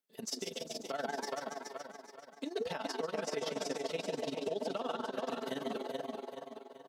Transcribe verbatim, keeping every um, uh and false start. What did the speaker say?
and staging environments. In the past, organizations have taken and bolted on to the end of